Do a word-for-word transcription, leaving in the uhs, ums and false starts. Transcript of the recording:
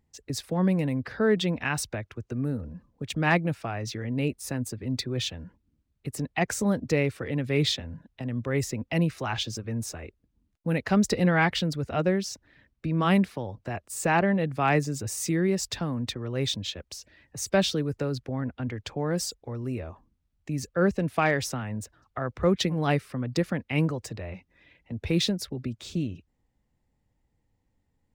is forming an encouraging aspect with the moon, which magnifies your innate sense of intuition. It's an excellent day for innovation and embracing any flashes of insight. When it comes to interactions with others, be mindful that Saturn advises a serious tone to relationships, especially with those born under Taurus or Leo. These earth and fire signs are approaching life from a different angle today, and patience will be key.